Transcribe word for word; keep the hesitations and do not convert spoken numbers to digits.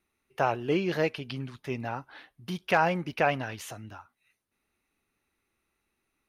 eta Leirek egin dutena bikain-bikaina izan da.